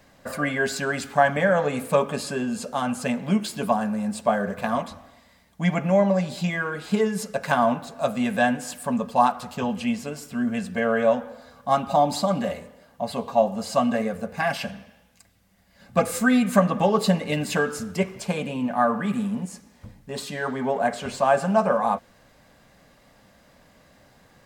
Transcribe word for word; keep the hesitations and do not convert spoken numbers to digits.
Our three-year series primarily focuses on Saint Luke's divinely inspired account. We would normally hear his account of the events from the plot to kill Jesus through his burial on Palm Sunday, also called the Sunday of the Passion. But freed from the bulletin inserts dictating our readings, this year we will exercise another option.